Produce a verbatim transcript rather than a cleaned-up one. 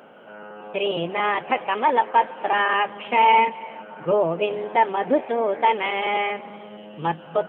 Srinath कमलपत्राक्ष Govind Madhusudan मत्पुत्र